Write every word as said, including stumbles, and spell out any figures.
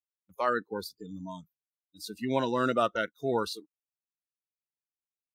a thyroid course at the end of the month. And so if you want to learn about that course,